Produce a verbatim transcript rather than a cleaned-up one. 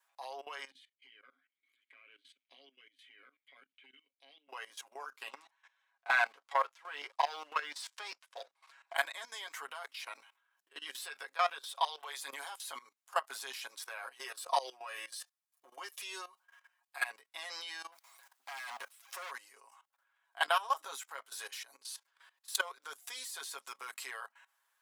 always here. God is always here. Part two, always working. And part three, always faithful. And in the introduction, you said that God is always, and you have some prepositions there. He is always with you and in you and for you. And I love those prepositions. So the thesis of the book here,